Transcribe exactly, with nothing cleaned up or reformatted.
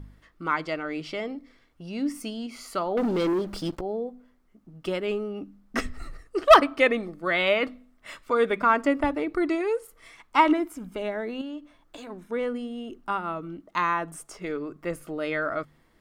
my generation, you see so many people getting like getting red for the content that they produce, and it's very it really um adds to this layer of